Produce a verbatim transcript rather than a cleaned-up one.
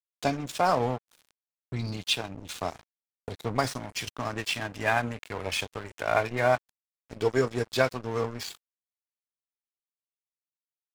anni fa o quindici anni fa? Perché ormai sono circa una decina di anni che ho lasciato l'Italia, e dove ho viaggiato, dove ho vissuto.